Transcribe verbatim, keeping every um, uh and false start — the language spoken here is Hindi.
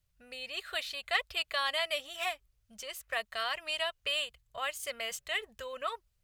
मेरी खुशी का ठिकाना नहीं है जिस प्रकार मेरा पेट और सेमेस्टर दोनों